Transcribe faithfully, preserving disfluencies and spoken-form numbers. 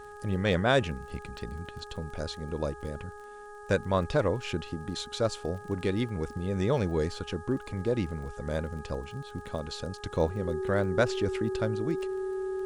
And you may imagine, he continued, his tone passing into light banter, that Montero, should he be successful, would get even with me in the only way such a brute can get even with a man of intelligence who condescends to call him a gran bestia three times a week.